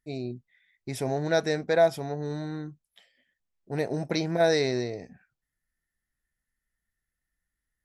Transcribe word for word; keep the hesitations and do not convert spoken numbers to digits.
y, y somos una témpera, somos un, un, un prisma de, de,